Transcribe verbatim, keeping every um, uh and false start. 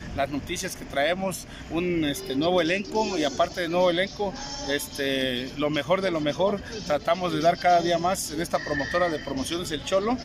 las noticias que traemos, un este, nuevo elenco, y aparte de nuevo elenco, este, lo mejor de lo mejor, tratamos de dar cada día más en esta promotora de promociones El Cholo.